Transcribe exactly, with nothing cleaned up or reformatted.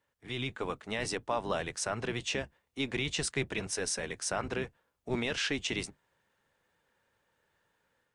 великого князя Павла Александровича и греческой принцессы Александры, умершей через